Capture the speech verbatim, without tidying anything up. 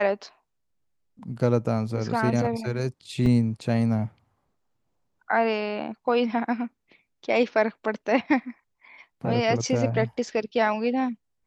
भारत। गलत आंसर। इसका सही आंसर है। आंसर है चीन, चाइना। अरे कोई ना। क्या ही फर्क पड़ता है। फर्क मैं अच्छे पड़ता से है। प्रैक्टिस करके आऊंगी ना।